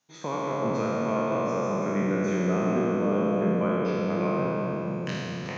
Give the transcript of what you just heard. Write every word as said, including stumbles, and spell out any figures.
Von seinem Vater saß er für die Nationalrichdal im Bayerischen Parlament.